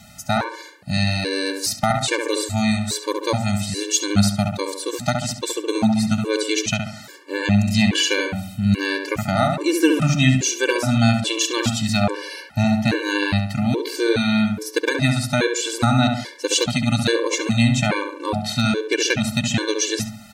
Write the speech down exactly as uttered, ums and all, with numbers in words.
wsparcia w rozwoju sportowym, fizycznym sportowców. W taki sposób by mogli zdobywać jeszcze większe trofea. Jest również wyrazem wdzięczności za ten trud. Stypendia zostały przyznane za wszelkiego rodzaju osiągnięcia od pierwszego stycznia do trzydziestego